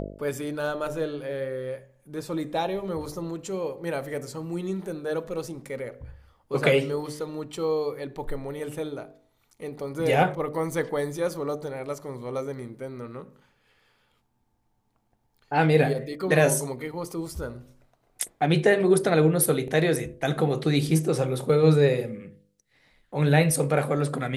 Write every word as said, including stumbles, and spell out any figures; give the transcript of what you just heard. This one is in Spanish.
Pues sí, nada más el... Eh, de solitario me gusta mucho... Mira, fíjate, soy muy nintendero, pero sin querer. O okay. sea, a mí me gusta mucho el Pokémon y el Zelda. Entonces, ¿ya? por consecuencia, suelo tener las consolas de Nintendo, ¿no? Ah, mira. ¿Y a ti como, verás, como qué juegos te gustan? a mí también me gustan algunos solitarios y tal como tú dijiste, o sea, los juegos de mm, online son para jugarlos con amigos.